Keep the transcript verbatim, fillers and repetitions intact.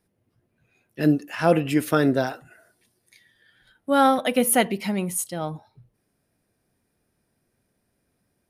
And how did you find that? Well, like I said, becoming still.